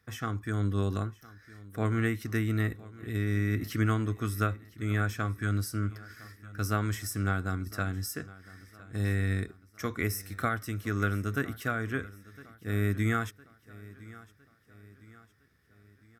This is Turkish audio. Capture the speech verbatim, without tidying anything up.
şampiyonluğu olan, Formula ikide yine e, iki bin on dokuzda Dünya Şampiyonası'nın kazanmış isimlerden bir tanesi. E, çok eski karting yıllarında da iki ayrı e, dünya